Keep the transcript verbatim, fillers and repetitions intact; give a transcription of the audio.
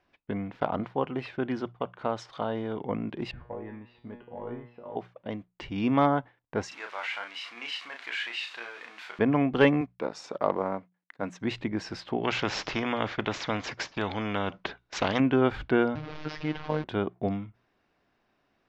Ich bin verantwortlich für diese Podcast-Reihe und ich freue mich mit euch auf ein Thema, das ihr wahrscheinlich nicht mit Geschichte in Verbindung bringt, das aber ganz wichtiges historisches Thema für das zwanzigste Jahrhundert sein dürfte. Es geht heute um